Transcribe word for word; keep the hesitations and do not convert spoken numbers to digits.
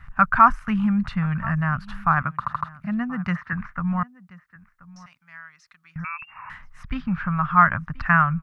A costly hymn tune announced five o'clock, and in the distance the more Saint Mary's could be heard, speaking from the heart of the town.